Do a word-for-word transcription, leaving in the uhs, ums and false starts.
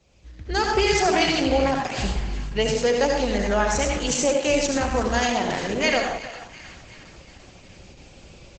No pienso abrir ninguna página. Respeto a quienes lo hacen y sé que es una forma de ganar dinero.